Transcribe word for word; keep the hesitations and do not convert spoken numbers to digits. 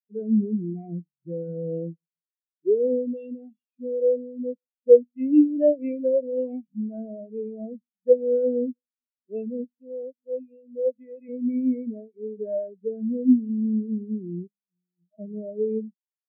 لهم عدا يوم نحشر المتقين إلى الرحمن وفدا ونسوق المجرمين إلى جهنم وردا